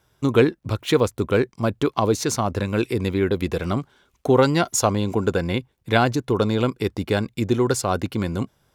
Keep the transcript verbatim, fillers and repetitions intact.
മരുന്നുകൾ, ഭക്ഷ്യവസ്തുക്കൾ, മറ്റു അവശ്യസാധനങ്ങൾ എന്നിവയുടെ വിതരണം കുറഞ്ഞ സമയം കൊണ്ട് തന്നെ രാജ്യത്തുടനീളം എത്തിക്കാൻ ഇതിലൂടെ സാധിക്കുമെന്നും